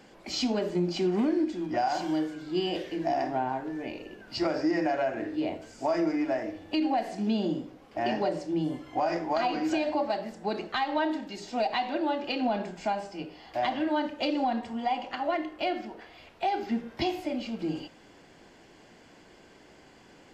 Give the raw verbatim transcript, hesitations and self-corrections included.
She was in Chirundu, yeah. She was here in uh, Harare. She was here in Harare? Yes. Why were you lying? It was me. Uh, it was me. Why, why I take over this body. I want to destroy. I don't want anyone to trust her. Uh, I don't want anyone to like. I want every, every person should.